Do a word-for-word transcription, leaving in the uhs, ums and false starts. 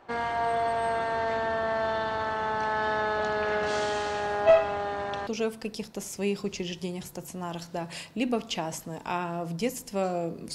Уже в каких-то своих учреждениях стационарах, да, либо в частных, а в детство